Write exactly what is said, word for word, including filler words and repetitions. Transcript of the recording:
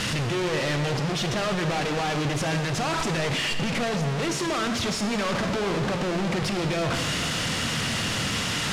to do it, and we'll, we should tell everybody why we decided to talk today, because this month, just, you know, a couple, a couple, a week or two ago,